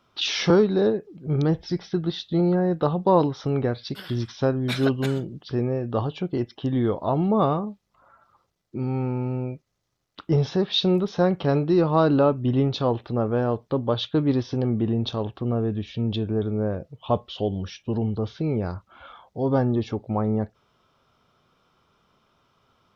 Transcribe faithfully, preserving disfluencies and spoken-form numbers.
Şöyle, Matrix'te dış dünyaya daha bağlısın. Gerçek fiziksel vücudun seni daha çok etkiliyor. Ama hmm, Inception'da sen kendi hala bilinçaltına veyahut da başka birisinin bilinçaltına ve düşüncelerine hapsolmuş durumdasın ya. O bence çok manyak.